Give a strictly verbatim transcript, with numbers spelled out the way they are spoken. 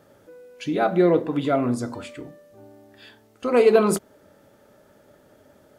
Czy ja biorę odpowiedzialność za Kościół? Wczoraj jeden z